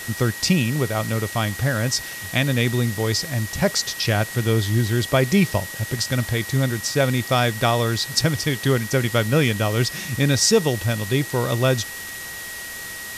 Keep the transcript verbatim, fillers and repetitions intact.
thirteen without notifying parents, and enabling voice and text chat for those users by default. Epic's going to pay two hundred seventy-five dollars, two hundred seventy-five million dollars in a civil penalty for alleged